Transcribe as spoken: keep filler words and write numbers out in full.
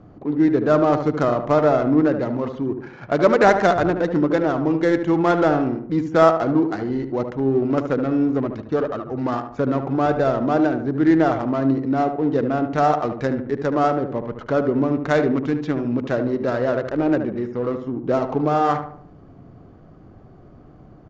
kungiyoyi da dama suka fara nuna damuwarsu a game da haka. A nan ɗakin magana mun gaito malam Isa Alu Aye, wato masanin zamantakewar al'umma, sannan kuma da malam Zibrina Hamani na kungiyar nan ta Alten, ita ma mai fafatuka domin kare mutuncin mutane da yara ƙanana da dai sauransu, da kuma